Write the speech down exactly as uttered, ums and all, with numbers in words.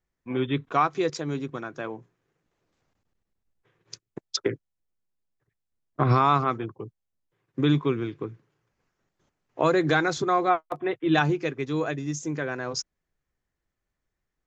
Music काफी अच्छा music बनाता है वो। हाँ हाँ बिल्कुल। बिल्कुल बिल्कुल। और एक गाना सुना होगा आपने, इलाही करके, जो अरिजीत सिंह का गाना है उस।